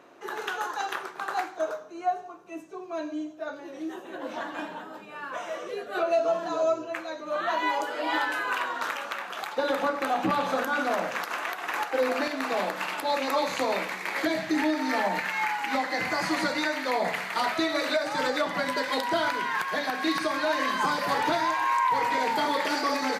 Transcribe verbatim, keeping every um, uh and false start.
las tortillas porque es tu manita, me dice. Yo le doy la honra y la gloria a Dios. Denle fuerte el aplauso, hermano. Tremendo, poderoso testimonio. Lo que está sucediendo aquí en la iglesia de Dios Pentecostal, en la Dixon Lane. ¿Sabe por qué? Porque le estamos dando libertad.